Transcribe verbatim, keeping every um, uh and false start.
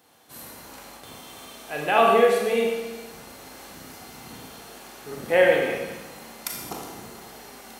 And now here's me repairing it.